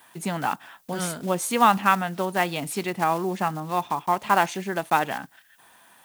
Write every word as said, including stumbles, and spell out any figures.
境的，我、嗯、我希望他们都在演戏这条路上能够好好踏踏实实的发展。